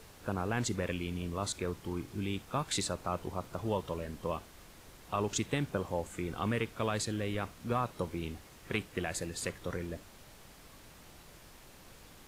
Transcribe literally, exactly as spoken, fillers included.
aikana Länsi-Berliiniin laskeutui yli kaksisataatuhatta huoltolentoa, aluksi Tempelhofiin amerikkalaiselle ja Gatowiin brittiläiselle sektorille.